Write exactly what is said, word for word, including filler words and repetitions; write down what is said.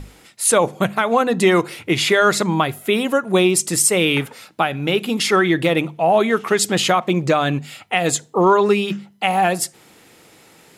So what I want to do is share some of my favorite ways to save by making sure you're getting all your Christmas shopping done as early as